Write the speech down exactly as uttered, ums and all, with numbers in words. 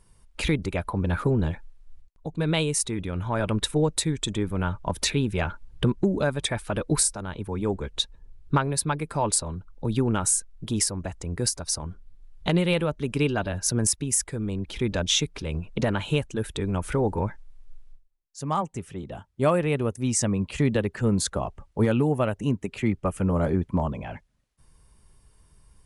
kryddiga kombinationer. Och med mig i studion har jag de två turturduvorna av Trivia, de oöverträffade ostarna i vår yoghurt, Magnus Magge Karlsson och Jonas Gison Betting Gustafsson. Är ni redo att bli grillade som en spiskumming kryddad kyckling i denna hetluftegn av frågor? Som alltid, Frida, jag är redo att visa min kryddade kunskap och jag lovar att inte krypa för några utmaningar.